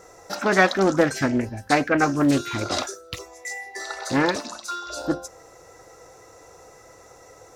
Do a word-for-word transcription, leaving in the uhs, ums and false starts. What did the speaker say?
उसको जाके उधर छोड़ने का, काय को ना वो नहीं खाएगा। हाँ?